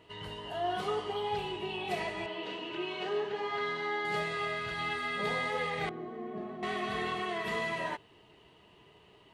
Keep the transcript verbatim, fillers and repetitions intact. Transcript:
Oh baby, I need you now.